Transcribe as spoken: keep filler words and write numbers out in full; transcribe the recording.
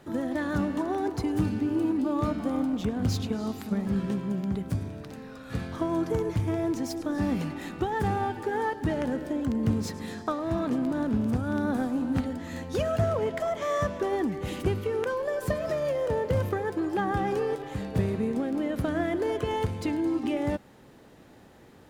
That I want to be more than just your friend. Holding hands is fine, but I've got better things on my mind. You know it could happen if you'd only see me in a different light. Baby, when we finally get together.